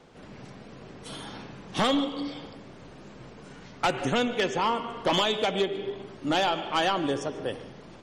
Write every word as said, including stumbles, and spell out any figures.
हम अध्ययन के साथ कमाई का भी एक नया आयाम ले सकते हैं।